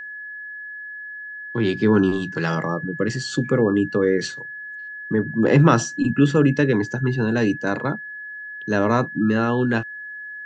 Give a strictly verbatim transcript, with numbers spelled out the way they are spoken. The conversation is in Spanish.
Oye, qué bonito, la verdad. Me parece súper bonito eso. Me- es más, incluso ahorita que me estás mencionando la guitarra, la verdad me ha dado una